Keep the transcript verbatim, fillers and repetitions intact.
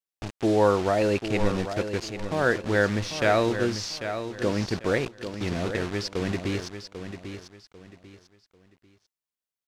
before Riley came in and took this part where Michelle was going to break. You know, there was going to be